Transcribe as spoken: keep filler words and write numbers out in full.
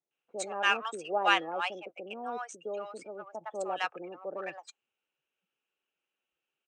Funcionarnos igual, ¿no? Hay gente que no, es que yo siempre voy a estar sola porque no me puedo relacionar.